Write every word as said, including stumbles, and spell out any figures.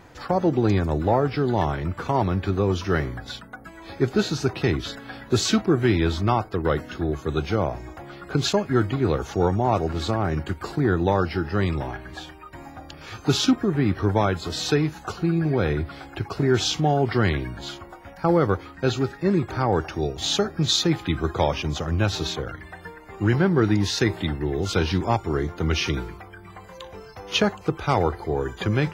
probably in a larger line common to those drains. If this is the case, the Super V is not the right tool for the job. Consult your dealer for a model designed to clear larger drain lines. The Super V provides a safe, clean way to clear small drains. However, as with any power tool, certain safety precautions are necessary. Remember these safety rules as you operate the machine. Check the power cord to make